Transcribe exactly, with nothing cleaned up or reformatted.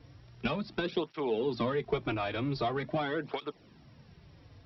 No special tools or equipment items are required for the